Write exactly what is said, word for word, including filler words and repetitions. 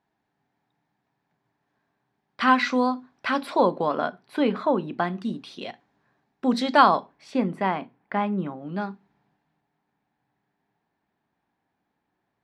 他说他错过了最后一班地铁，不知道现在该牛呢。